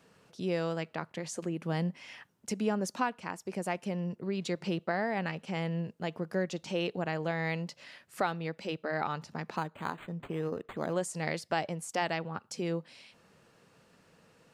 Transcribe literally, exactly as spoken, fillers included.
you, like Doctor Salidwin, to be on this podcast because I can read your paper and I can like regurgitate what I learned from your paper onto my podcast and to, to our listeners. But instead, I want to